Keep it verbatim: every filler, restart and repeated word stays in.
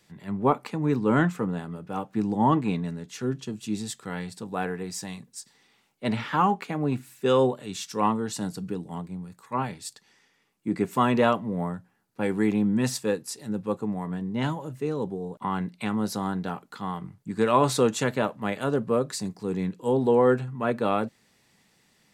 And what can we learn from them about belonging in the Church of Jesus Christ of Latter-day Saints? And how can we feel a stronger sense of belonging with Christ? You can find out more by reading Misfits in the Book of Mormon, now available on Amazon dot com. You could also check out my other books, including O Lord, My God,